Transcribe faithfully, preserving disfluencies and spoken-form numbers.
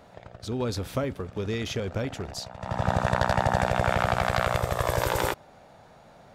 It's always a favourite with airshow patrons.